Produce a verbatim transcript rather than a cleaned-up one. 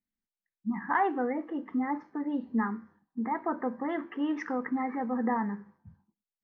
Нехай Великий князь повість нам, де потопив київського князя Богдана.